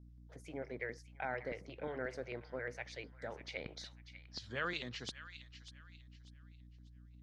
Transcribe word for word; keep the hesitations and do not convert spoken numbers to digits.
the senior leaders are the, the owners or the employers actually don't change. It's very interesting.